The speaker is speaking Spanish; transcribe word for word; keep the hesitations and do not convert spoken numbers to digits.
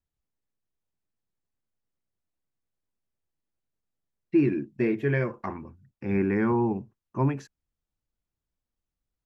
Sí, de hecho leo ambos. Eh, leo cómics.